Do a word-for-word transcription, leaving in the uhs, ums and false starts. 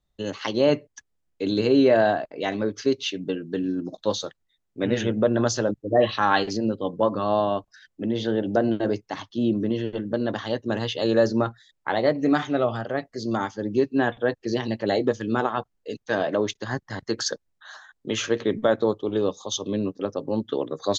الحاجات اللي هي يعني ما بتفتش بال- بالمختصر. بنشغل بالنا مثلا بلائحه عايزين نطبقها، بنشغل بالنا بالتحكيم، بنشغل بالنا بحاجات ملهاش اي لازمه. على قد ما احنا لو هنركز مع فرقتنا، هنركز احنا كلاعيبه في الملعب، انت لو اجتهدت هتكسب. مش فكره بقى تقعد تقول لي ده اتخصم منه ثلاثة بونت ولا اتخصم